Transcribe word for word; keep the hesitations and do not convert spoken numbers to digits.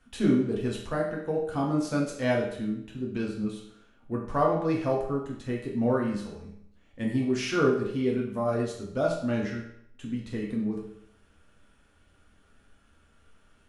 Two, that his practical, common sense attitude to the business would probably help her to take it more easily, and he was sure that he had advised the best measure to be taken with